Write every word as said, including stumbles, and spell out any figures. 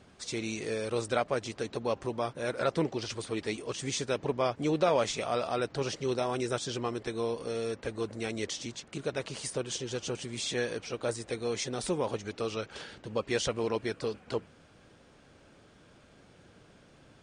Chcieli rozdrapać i to, i to była próba ratunku Rzeczypospolitej. Oczywiście ta próba nie udała się, ale, ale to, że się nie udała, nie znaczy, że mamy tego, tego dnia nie czcić. Kilka takich historycznych rzeczy oczywiście przy okazji tego się nasuwa, choćby to, że to była pierwsza w Europie to, to